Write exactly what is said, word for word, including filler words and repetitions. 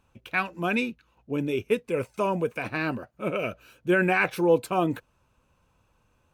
count money when they hit their thumb with the hammer. Their natural tongue